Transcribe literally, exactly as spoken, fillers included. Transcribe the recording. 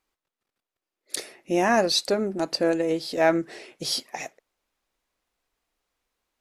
Ja, das stimmt natürlich. Ähm, ich